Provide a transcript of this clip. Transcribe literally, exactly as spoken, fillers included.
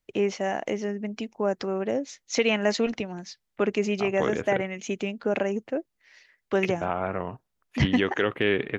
esa, esas veinticuatro horas serían las últimas, porque si Ah, llegas a podría estar ser. en el sitio incorrecto, pues ya. Claro. Sí, yo creo que